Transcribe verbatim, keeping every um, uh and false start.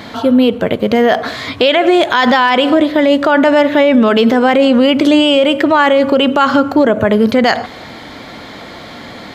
ஏற்படுகிறது. எனவே அந்த அறிகுறிகளை கொண்டவர்கள் முடிந்தவரை வீட்டிலேயே இருக்குமாறு குறிப்பாக கூறப்படுகின்றனர்.